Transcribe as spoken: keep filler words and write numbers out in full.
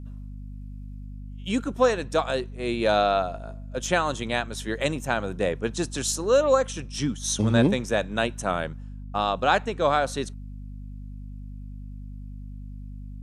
you could play at a a, uh, a challenging atmosphere any time of the day, but just there's a little extra juice when mm-hmm. that thing's at nighttime. Uh, but I think Ohio State's